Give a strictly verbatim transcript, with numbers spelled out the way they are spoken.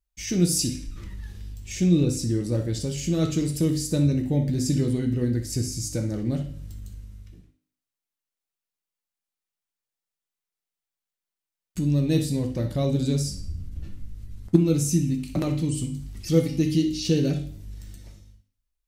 Şunu sil. Şunu da siliyoruz arkadaşlar. Şunu açıyoruz. Trafik sistemlerini komple siliyoruz. O öbür oyundaki ses sistemler bunlar. Bunların hepsini ortadan kaldıracağız. Bunları sildik. Artı olsun. Trafikteki şeyler.